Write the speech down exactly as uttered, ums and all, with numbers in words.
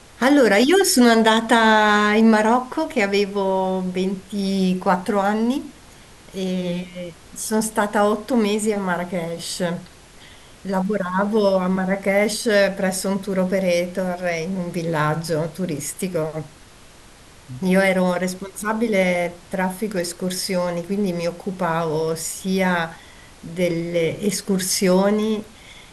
Allora, io sono andata in Marocco che avevo ventiquattro anni e sono stata otto mesi a Marrakech. Lavoravo a Marrakech presso un tour operator in un villaggio turistico. Io ero responsabile traffico escursioni, quindi mi occupavo sia delle escursioni